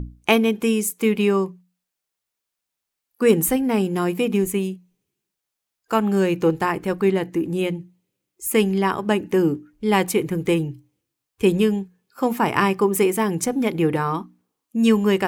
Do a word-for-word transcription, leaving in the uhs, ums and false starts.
en en tê Studio. Quyển sách này nói về điều gì? Con người tồn tại theo quy luật tự nhiên. Sinh lão bệnh tử là chuyện thường tình. Thế nhưng, không phải ai cũng dễ dàng chấp nhận điều đó. Nhiều người cảm